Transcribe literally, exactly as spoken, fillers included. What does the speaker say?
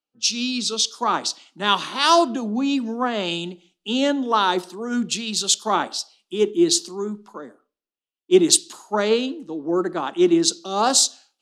Jesus Christ. Now, how do we reign in life through Jesus Christ? It is through prayer. It is praying the Word of God. It is us